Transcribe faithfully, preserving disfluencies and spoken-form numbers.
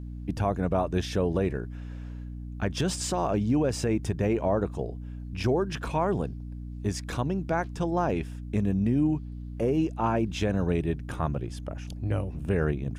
be talking about this show later. I just saw a U S A Today article. George Carlin is coming back to life in a new A I-generated comedy special. No. Very interesting.